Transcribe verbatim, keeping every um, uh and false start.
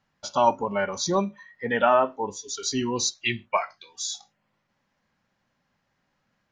desgastado por la erosión generada por sucesivos impactos.